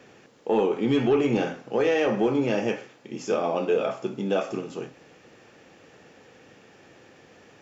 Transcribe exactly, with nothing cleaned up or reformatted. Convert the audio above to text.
Oh, you mean bowling ah? Oh yeah, yeah, bowling I have. It's uh, on the after in the afternoon, sorry.